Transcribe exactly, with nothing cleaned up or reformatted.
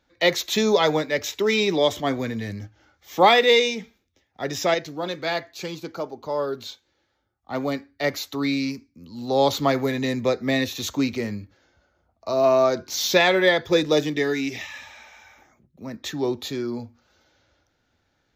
X two, I went X three, lost my winning in. Friday, I decided to run it back, changed a couple cards. I went X three, lost my winning in, but managed to squeak in. Uh, Saturday, I played Legendary, went two oh two.